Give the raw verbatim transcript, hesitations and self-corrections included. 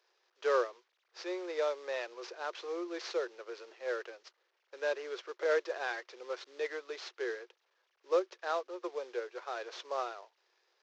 Durham, seeing the young man, was absolutely certain of his inheritance, and that he was prepared to act in a most niggardly spirit, looked out of the window to hide a smile.